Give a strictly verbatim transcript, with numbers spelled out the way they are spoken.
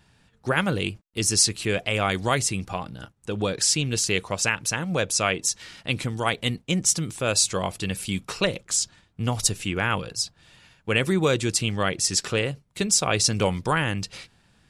Grammarly is a secure A I writing partner that works seamlessly across apps and websites and can write an instant first draft in a few clicks, not a few hours. When every word your team writes is clear, concise, and on brand,